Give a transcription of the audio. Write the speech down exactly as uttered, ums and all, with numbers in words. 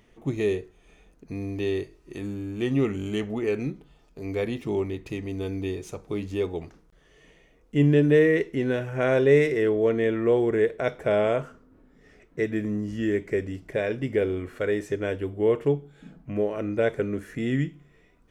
kuhe nde leñol lebu en ngari to ne teminande sappo e jeegom. Inde nde ina haale e wone lowre aka eɗen jiye kadi kaldigal faraysenajo goto mo andaka no feewi